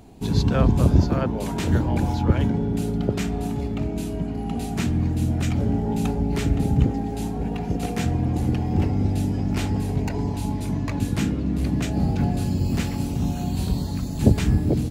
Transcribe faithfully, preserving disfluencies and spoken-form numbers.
Just off the sidewalk, you're homeless, right?